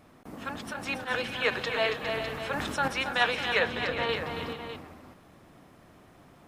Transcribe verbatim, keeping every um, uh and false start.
fünfzehn sieben Mary vier, bitte melden. fünfzehn sieben Mary vier, bitte melden.